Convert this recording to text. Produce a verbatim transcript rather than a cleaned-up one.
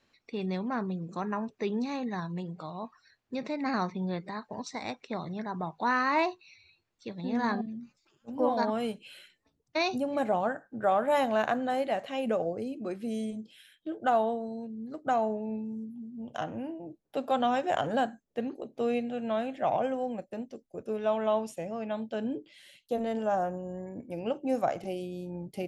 Thì nếu mà mình có nóng tính hay là mình có như thế nào thì người ta cũng sẽ kiểu như là bỏ qua ấy, kiểu như là Ừm, đúng cố gắng rồi. ấy. Nhưng mà rõ rõ ràng là anh ấy đã thay đổi, bởi vì lúc đầu lúc đầu ảnh tôi có nói với ảnh là tính của tôi tôi nói rõ luôn là tính của tôi lâu lâu sẽ hơi nóng tính, cho nên là những lúc như vậy thì thì